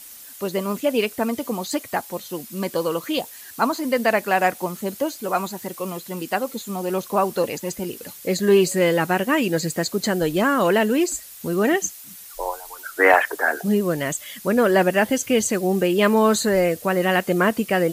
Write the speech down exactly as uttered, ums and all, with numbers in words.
pues denuncia directamente como secta por su metodología. Vamos a intentar aclarar conceptos, lo vamos a hacer con nuestro invitado, que es uno de los coautores de este libro. Es Luis Lavarga y nos está escuchando ya. Hola Luis, muy buenas. Hola, buenos días, ¿qué tal? Muy buenas. Bueno, la verdad es que según veíamos eh, cuál era la temática del